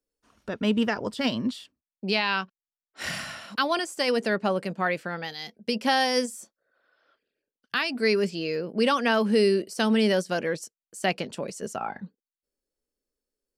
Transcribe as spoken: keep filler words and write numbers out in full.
But maybe that will change. Yeah. I want to stay with the Republican Party for a minute because I agree with you. We don't know who so many of those voters' second choices are.